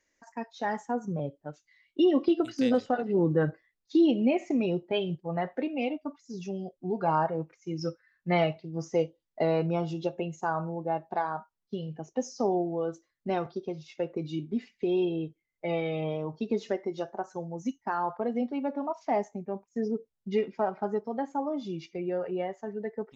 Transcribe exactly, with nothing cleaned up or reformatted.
cascatear essas metas. E o que que eu preciso da Entendi. sua ajuda? Que nesse meio tempo, né, primeiro que eu preciso de um lugar, eu preciso, né, que você eh, me ajude a pensar num lugar para quinhentas pessoas, né, o que que a gente vai ter de buffet, eh, o que que a gente vai ter de atração musical, por exemplo, e vai ter uma festa, então eu preciso de fa- fazer toda essa logística e, eu- e é essa ajuda que eu